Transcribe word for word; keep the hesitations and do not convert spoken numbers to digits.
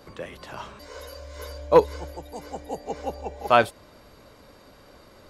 Data. Oh. Five.